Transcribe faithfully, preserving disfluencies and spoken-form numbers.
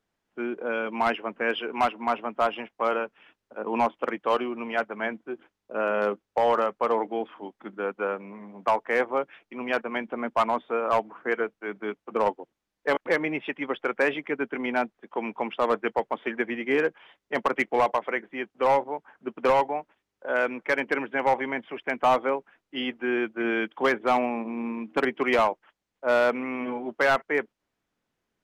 uh, mais, vantagem, mais, mais vantagens para uh, o nosso território, nomeadamente uh, para, para o Golfo de, de, de Alqueva e nomeadamente também para a nossa Albufeira de, de Pedrógão. É, é uma iniciativa estratégica determinante, como, como estava a dizer, para o Concelho da Vidigueira, em particular para a freguesia de Pedrógão, de Pedrógão um, quer em termos de desenvolvimento sustentável e de, de, de coesão territorial. Um, o P A P